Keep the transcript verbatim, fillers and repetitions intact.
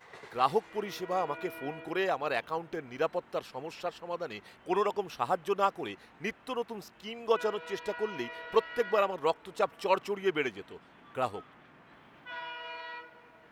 গ্রাহক পরিষেবা আমাকে ফোন করে আমার অ্যাকাউন্টের নিরাপত্তার সমস্যার সমাধানে কোনো রকম সাহায্য না করে নিত্য নতুন স্কিম গচানোর চেষ্টা করলেই প্রত্যেকবার আমার রক্তচাপ চড়চড়িয়ে বেড়ে যেত। গ্রাহক